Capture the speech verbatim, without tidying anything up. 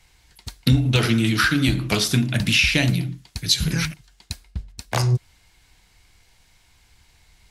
ну, даже не решением, а простым обещанием этих решений.